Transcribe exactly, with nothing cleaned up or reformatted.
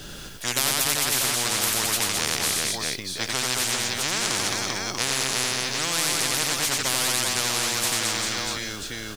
Do not take it for more than fourteen days. Really, to